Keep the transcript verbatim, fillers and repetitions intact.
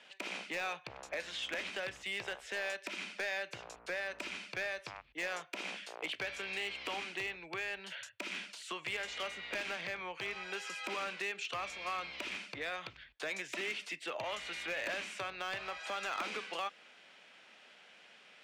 Ja, es ist schlechter als dieser Z. Bad, bad, bad, ja. Ich bettel nicht um den Win. So wie ein Straßenpenner, Hämorrhoiden listest du an dem Straßenrand. Ja, dein Gesicht sieht so aus, als wäre es an einer Pfanne angebracht.